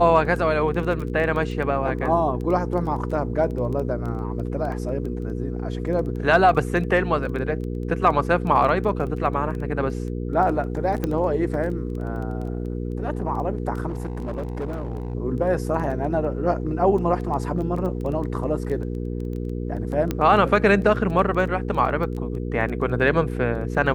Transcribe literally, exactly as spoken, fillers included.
وهكذا وتفضل الدايره ماشيه بقى وهكذا. اه كل واحد تروح مع اختها بجد والله. ده انا عملت لها احصائيه بنت لذينه عشان كده ب... لا لا بس انت ايه المز... بتطلع مصايف مع قرايبك ولا بتطلع معانا احنا كده بس؟ لا لا طلعت اللي هو ايه فاهم آه... طلعت مع قرايبي بتاع خمس ست مرات كده و... والباقي الصراحه يعني انا ر... من اول ما رحت مع اصحابي مره وانا قلت خلاص كده يعني فاهم. اه انا فاكر انت اخر مره باين رحت مع قرايبك كنت يعني كنا تقريبا في ثانوي